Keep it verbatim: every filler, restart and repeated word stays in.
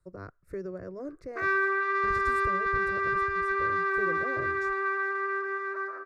that through the way of launching. I just to stay up until it was possible through the launch.